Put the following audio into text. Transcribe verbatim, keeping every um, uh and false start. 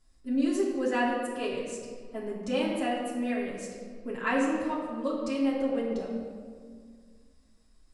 The music was at its gayest, and the dance at its merriest, when Eisenkopf looked in at the window.